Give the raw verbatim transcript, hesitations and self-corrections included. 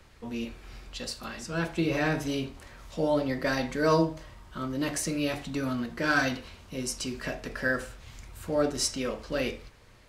will be just fine. So after you have the hole in your guide drilled, um, the next thing you have to do on the guide is to cut the kerf for the steel plate.